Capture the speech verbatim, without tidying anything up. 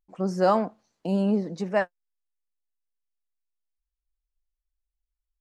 inclusão em diversos